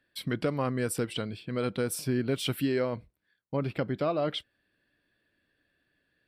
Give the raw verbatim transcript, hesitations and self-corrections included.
Mit dem machen wir jetzt selbstständig. Ich habe jetzt die letzten vier Jahre ordentlich Kapital angespielt.